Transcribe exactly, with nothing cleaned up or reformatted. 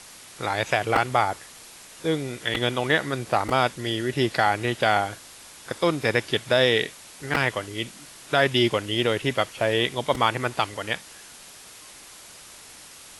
หลายแสนล้านบาทซึ่งไอ้เงินตรงเนี้ยมันสามารถมีวิธีการที่จะกระตุ้นเศรษฐกิจได้ง่ายกว่านี้ได้ดีกว่านี้โดยที่แบบใช้งบประมาณที่มันต่ำกว่านี้